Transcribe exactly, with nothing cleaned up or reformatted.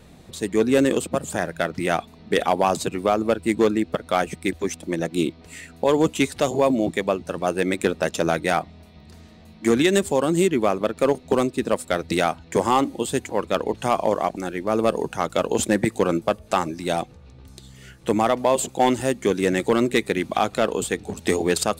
सेजोलिया ने उस पर फायर कर दिया। बेआवाज रिवाल्वर की गोली प्रकाश की पुष्ट में लगी और वो चीखता हुआ मुंह के बल दरवाजे में गिरता चला गया। जोलिया ने फौरन ही रिवाल्वर का रुख कुरन की तरफ कर दिया। चौहान उसे छोड़कर उठा और अपना रिवाल्वर उठाकर उसने भी कुरन पर तान लिया। तुम्हारा बॉस कौन है? जोलिया ने कुरन के करीब आकर उसे घूरते हुए सख्त